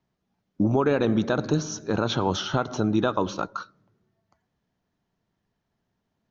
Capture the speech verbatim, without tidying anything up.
Umorearen bitartez errazago sartzen dira gauzak.